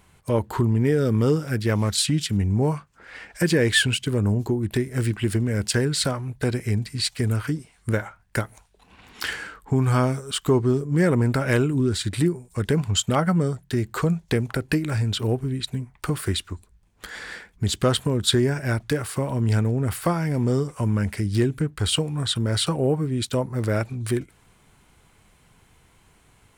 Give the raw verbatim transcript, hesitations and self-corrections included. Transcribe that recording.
og kulminerede med, at jeg måtte sige til min mor, at jeg ikke synes det var nogen god idé, at vi blev ved med at tale sammen, da det endte i skænderi hver gang. Hun har skubbet mere eller mindre alle ud af sit liv, og dem hun snakker med, det er kun dem, der deler hendes overbevisning på Facebook. Mit spørgsmål til jer er derfor, om I har nogle erfaringer med, om man kan hjælpe personer, som er så overbevist om, at verden vil